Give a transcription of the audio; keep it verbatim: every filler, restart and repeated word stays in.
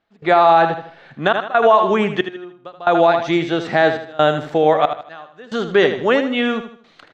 God, not by what we do, but by what Jesus has done for us. Now, this is big. When you